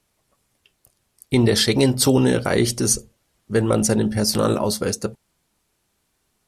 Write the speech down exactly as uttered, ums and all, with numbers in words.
In der Schengen-Zone reicht es, wenn man seinen Personalausweis dabei hat.